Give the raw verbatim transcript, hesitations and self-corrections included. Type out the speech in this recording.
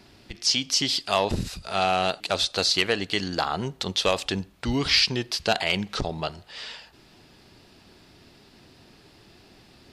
bezieht sich auf, äh, auf das jeweilige Land und zwar auf den Durchschnitt der Einkommen.